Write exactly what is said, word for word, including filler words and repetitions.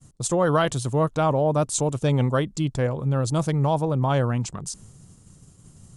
The story writers have worked out all that sort of thing in great detail, and there is nothing novel in my arrangements.